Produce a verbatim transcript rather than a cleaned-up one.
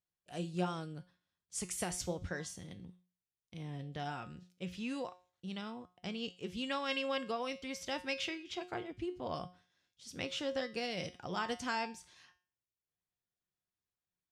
a young, successful person. And um, if you, you know, any, if you know anyone going through stuff, make sure you check on your people. Just make sure they're good. A lot of times,